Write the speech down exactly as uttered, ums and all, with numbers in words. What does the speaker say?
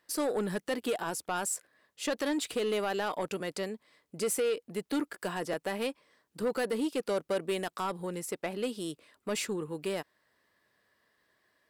سو انہتر کے آس پاس شطرنج کھیلنے والا آٹومیٹن جسے دی ترک کہا جاتا ہے دھوکہ دہی کے طور پر بے نقاب ہونے سے پہلے ہی مشہور ہو گیا۔